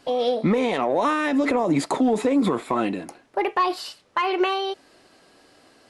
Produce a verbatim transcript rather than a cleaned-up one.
Man alive, look at all these cool things we're finding. What about Spider-Man?